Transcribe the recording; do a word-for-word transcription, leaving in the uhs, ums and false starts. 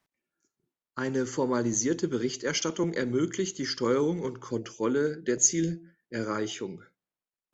Eine formalisierte Berichterstattung ermöglicht die Steuerung und Kontrolle der Zielerreichung.